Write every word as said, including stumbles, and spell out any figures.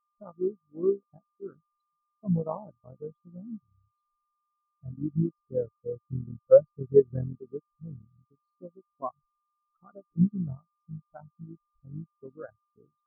travelers were at first somewhat awed by their surroundings, and even the Scarecrow seemed impressed as he examined the rich hangings of silver cloth caught up into knots and fastened with tiny silver axes